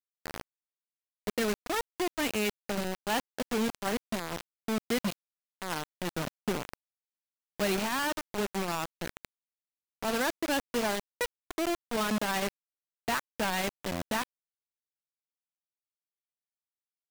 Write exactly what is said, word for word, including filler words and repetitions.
There was one kid my age from the west of the part of town who didn't have a gun too. What he had was a lobster. While the rest of us did our little swan dive, back dive, and back